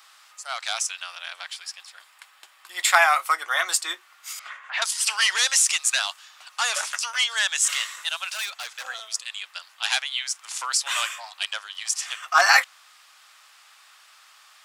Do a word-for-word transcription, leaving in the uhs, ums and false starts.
So I'll cast it now that I have actually skins for him. You can try out fucking Rammus, dude. I have three Rammus skins now. I have three Rammus skins, and I'm gonna tell you, I've never used any of them. I haven't used the first one. Like, oh, I never used it. I actually.